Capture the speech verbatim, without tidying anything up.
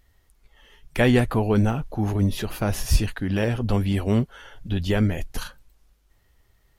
Gaia Corona couvre une surface circulaire d'environ de diamètre.